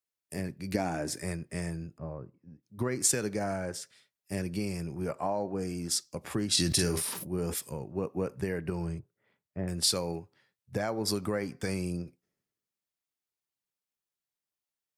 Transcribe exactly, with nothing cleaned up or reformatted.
and guys and, and, uh, great set of guys. And again, we are always appreciative with uh, what, what they're doing. And so that was a great thing.